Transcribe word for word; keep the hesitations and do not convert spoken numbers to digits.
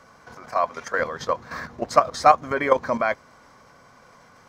to the top of the trailer. So we'll stop the video, come back.